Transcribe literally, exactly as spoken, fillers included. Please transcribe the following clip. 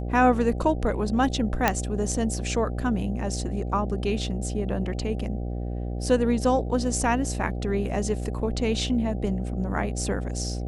However, the culprit was much impressed with a sense of shortcoming as to the obligations he had undertaken, so the result was as satisfactory as if the quotation had been from the right service.